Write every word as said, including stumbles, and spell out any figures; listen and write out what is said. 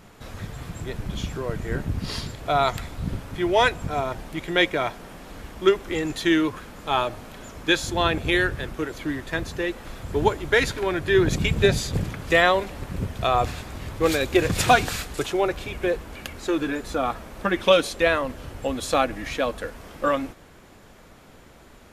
Getting destroyed here. Uh, if you want, uh, you can make a loop into uh, this line here and put it through your tent stake. But what you basically want to do is keep this down. Uh, you want to get it tight, but you want to keep it so that it's uh, pretty close down on the side of your shelter, or on